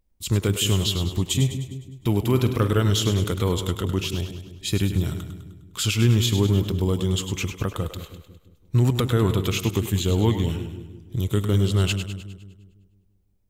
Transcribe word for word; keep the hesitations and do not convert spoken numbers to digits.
сметать все на своем пути, то вот в этой программе Соня каталась как обычный середняк. К сожалению, сегодня это был один из худших прокатов. Ну вот такая вот эта штука физиология. Никогда не знаешь,